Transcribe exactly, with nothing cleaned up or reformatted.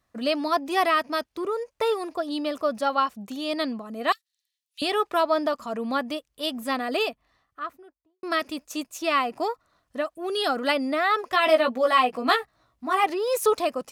ले मध्यरातमा तुरुन्तै उनको इमेलको जवाफ दिएनन् भनेर मेरो प्रबन्धकहरूमध्ये एकजनाले आफ्नो टिममाथि चिच्याएको र उनीहरूलाई नाम काढेर बोलाएकोमा मलाई रिस उठेको थियो।